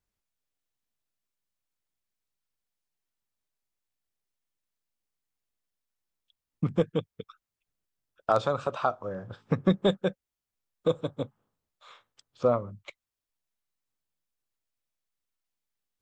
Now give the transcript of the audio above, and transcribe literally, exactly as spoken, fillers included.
عشان خد حقه يعني. فاهمك.